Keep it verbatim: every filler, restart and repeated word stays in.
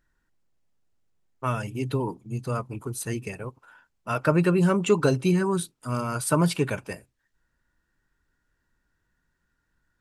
हाँ, ये तो ये तो आप बिल्कुल सही कह रहे हो। कभी कभी हम जो गलती है वो आ, समझ के करते हैं।